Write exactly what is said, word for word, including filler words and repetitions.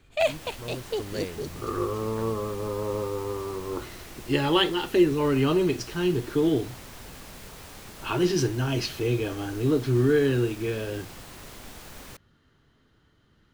Moments delayed. Yeah, I like that thing that's already on him. It's kind of cool. Ah, oh, this is a nice figure, man. He looks really good.